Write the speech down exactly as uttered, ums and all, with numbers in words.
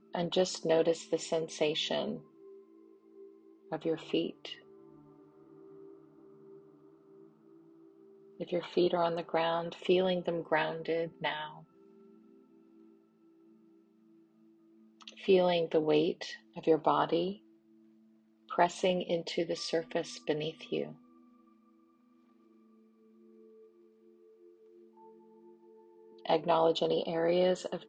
And just notice the sensation of your feet. If your feet are on the ground, feeling them grounded now. Feeling the weight of your body pressing into the surface beneath you. Acknowledge any areas of